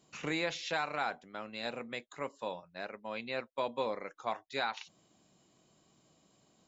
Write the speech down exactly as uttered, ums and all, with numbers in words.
Tria siarad mewn i'r meicroffon er mwyn i'r bobl recordio allan.